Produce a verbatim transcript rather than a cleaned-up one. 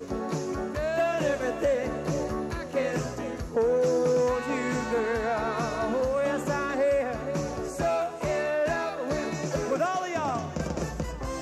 done everything I can hold you, girl. Oh, yes, I have. So in love with, with all of y'all.